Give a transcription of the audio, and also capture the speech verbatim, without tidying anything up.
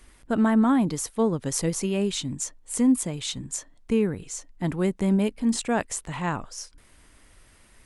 But my mind is full of associations, sensations, theories, and with them it constructs the house.